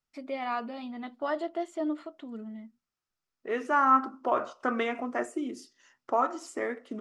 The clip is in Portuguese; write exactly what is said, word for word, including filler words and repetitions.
considerado ainda, né? Pode até ser no futuro, né? Exato, pode, também acontece isso. Pode ser que